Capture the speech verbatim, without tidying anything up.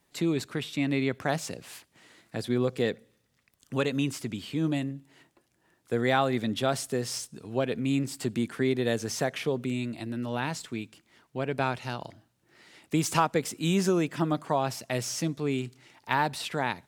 Two, is Christianity oppressive? As we look at what it means to be human, the reality of injustice, what it means to be created as a sexual being, and then the last week, what about hell? These topics easily come across as simply abstract